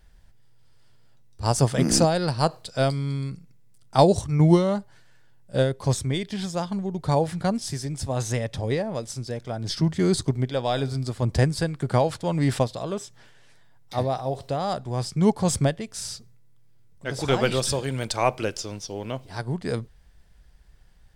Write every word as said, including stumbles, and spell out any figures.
Path of Exile mhm. hat ähm, auch nur äh, kosmetische Sachen, wo du kaufen kannst. Die sind zwar sehr teuer, weil es ein sehr kleines Studio ist. Gut, mittlerweile sind sie von Tencent gekauft worden, wie fast alles. Aber auch da, du hast nur Cosmetics. Ja gut, reicht. Aber du hast auch Inventarplätze und so, ne? Ja gut, äh,